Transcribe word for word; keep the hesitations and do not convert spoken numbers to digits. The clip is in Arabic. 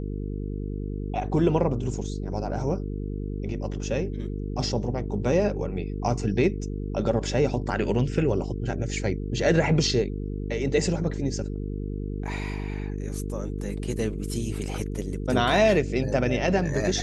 كل مره بديله فرصه، يعني بقعد على القهوه اجيب اطلب شاي مم. اشرب ربع الكوبايه وارميه، اقعد في البيت اجرب شاي احط عليه قرنفل ولا احط مش عارف، مفيش فايده، مش قادر احب الشاي. انت ايه سر حبك فيني نفسك؟ يا اسطى انت كده بتيجي في الحته اللي انا بتوجع. عارف انت بني ادم بتشرب